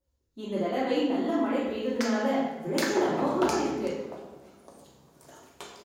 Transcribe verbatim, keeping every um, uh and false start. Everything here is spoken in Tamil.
இந்த தடவை நல்ல மழை பெய்ததுனால விளைச்சல் அமோகமா இருக்கு.